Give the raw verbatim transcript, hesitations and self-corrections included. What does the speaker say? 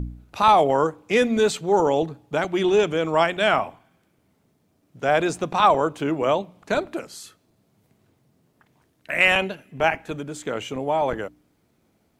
power in this world that we live in right now. That is the power to, well, tempt us. And back to the discussion a while ago.